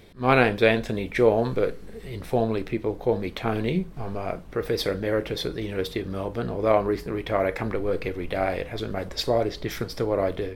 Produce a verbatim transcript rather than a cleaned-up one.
My name's Anthony Jorm, but informally people call me Tony. I'm a Professor Emeritus at the University of Melbourne. Although I'm recently retired, I come to work every day. It hasn't made the slightest difference to what I do.